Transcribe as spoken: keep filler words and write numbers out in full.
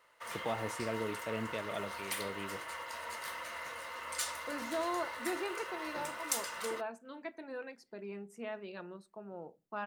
que puedas decir algo diferente a lo, a lo que yo digo. Pues yo yo siempre he tenido como dudas, nunca he tenido una experiencia, digamos, como para